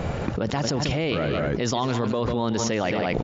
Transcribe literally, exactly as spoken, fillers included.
But that's okay, right, right. as long as we're both willing to say, like, like